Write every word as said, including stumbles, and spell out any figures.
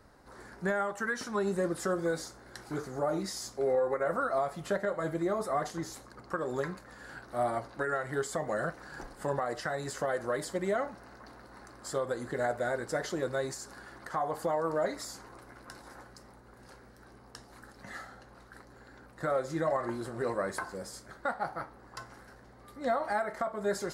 Now, traditionally, they would serve this with rice or whatever. Uh, if you check out my videos, I'll actually put a link uh, right around here somewhere for my Chinese fried rice video, so that you can add that. It's actually a nice cauliflower rice, because you don't want to be using real rice with this. You know, add a cup of this or